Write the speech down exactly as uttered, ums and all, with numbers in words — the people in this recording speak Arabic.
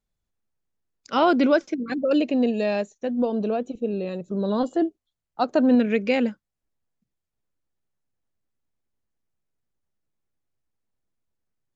اه دلوقتي انا عايزه اقول لك ان الستات بقوا دلوقتي في ال- يعني في المناصب اكتر من الرجاله.